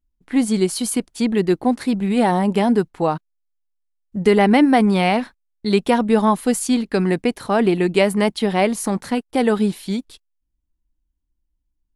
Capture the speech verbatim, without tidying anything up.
plus il est susceptible de contribuer à un gain de poids. De la même manière, les carburants fossiles comme le pétrole et le gaz naturel sont très calorifiques,